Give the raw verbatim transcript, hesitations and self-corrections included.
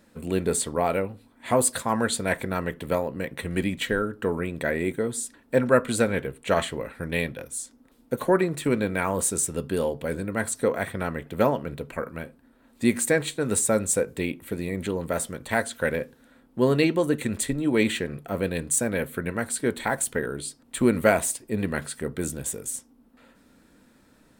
Linda Serrato, House Commerce and Economic Development Committee Chair Doreen Gallegos, and Representative Joshua Hernandez. According to an analysis of the bill by the New Mexico Economic Development Department, the extension of the sunset date for the Angel Investment Tax Credit will enable the continuation of an incentive for New Mexico taxpayers to invest in New Mexico businesses.